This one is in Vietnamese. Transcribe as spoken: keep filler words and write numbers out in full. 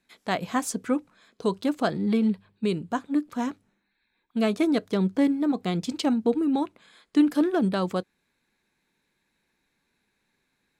tại Hazebrouck thuộc giáo phận Lille, miền Bắc nước Pháp. Ngài gia nhập dòng tên năm một nghìn chín trăm bốn mươi mốt, tuyên khấn lần đầu vào